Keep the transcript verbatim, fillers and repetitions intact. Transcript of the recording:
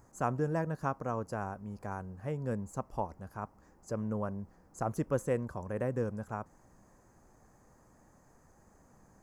สามเดือนแรกนะครับเราจะมีการให้เงินซัพพอร์ตนะครับจำนวน สามสิบเปอร์เซ็นต์ ของรายได้เดิมนะครับ